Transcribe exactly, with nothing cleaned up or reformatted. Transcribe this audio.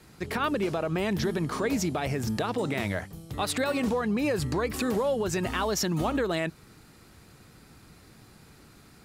the comedy about a man driven crazy by his doppelganger. Australian-born Mia's breakthrough role was in Alice in Wonderland,